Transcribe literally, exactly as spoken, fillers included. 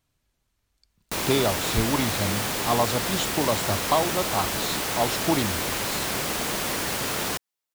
Té el seu origen a les epístoles de Pau de Tars als Corintis.